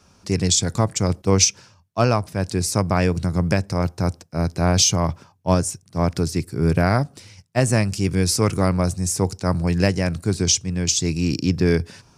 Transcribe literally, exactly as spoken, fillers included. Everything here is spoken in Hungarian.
éléssel kapcsolatos alapvető szabályoknak a betartatása az tartozik őrá. Ezen kívül szorgalmazni szoktam, hogy legyen közös minőségi idő